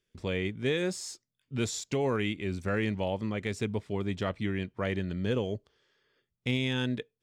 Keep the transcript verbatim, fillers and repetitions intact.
play. This, the story is very involved. And like I said before, they drop you right in the middle. And